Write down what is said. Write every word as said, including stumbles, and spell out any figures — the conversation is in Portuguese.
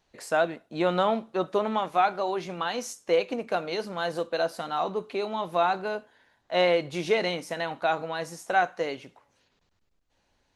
sabe? E eu não, eu tô numa vaga hoje mais técnica mesmo, mais operacional do que uma vaga é, de gerência, né? Um cargo mais estratégico.